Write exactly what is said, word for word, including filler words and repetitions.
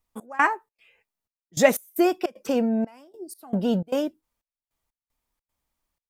Toi, je sais que tes mains sont guidées